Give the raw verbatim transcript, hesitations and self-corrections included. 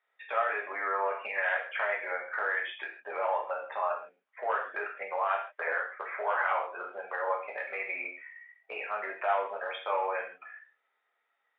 started, we were looking at trying to encourage d- development on four existing lots there for four houses, and we were looking at maybe eight hundred thousand or so in